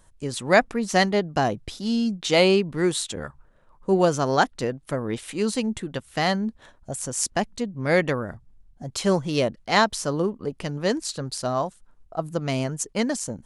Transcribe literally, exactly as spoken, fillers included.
is represented by P J Brewster, who was elected for refusing to defend a suspected murderer until he had absolutely convinced himself of the man's innocence.